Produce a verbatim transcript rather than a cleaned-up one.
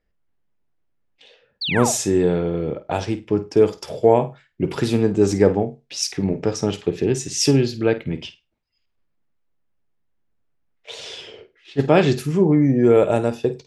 Moi, c'est euh, Harry Potter trois, Le prisonnier d'Azkaban, puisque mon personnage préféré, c'est Sirius Black, mec. Je sais pas, j'ai toujours eu euh, un affect